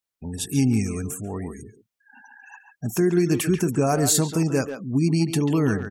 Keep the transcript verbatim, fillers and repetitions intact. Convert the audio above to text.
and is in you and for you. And thirdly, the truth of God is something that we need to learn